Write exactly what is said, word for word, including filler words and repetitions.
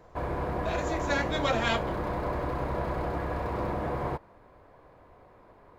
That is exactly what happened.